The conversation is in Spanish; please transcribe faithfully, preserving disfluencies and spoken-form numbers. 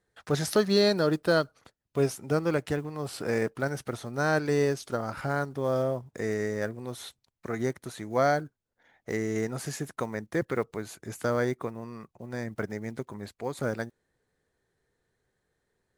Pues estoy bien, ahorita pues dándole aquí algunos eh, planes personales, trabajando, eh, algunos proyectos igual. Eh, no sé si te comenté, pero pues estaba ahí con un, un emprendimiento con mi esposa del año.